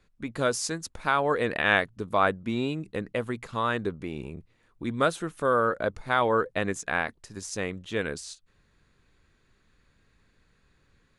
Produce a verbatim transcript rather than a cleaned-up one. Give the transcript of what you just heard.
Because since power and act divide being and every kind of being, we must refer a power and its act to the same genus.